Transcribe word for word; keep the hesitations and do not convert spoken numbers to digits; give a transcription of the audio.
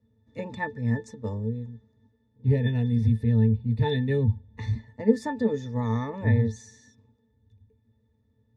incomprehensible. You had an uneasy feeling. You kind of knew. I knew something was wrong. Mm-hmm. I was...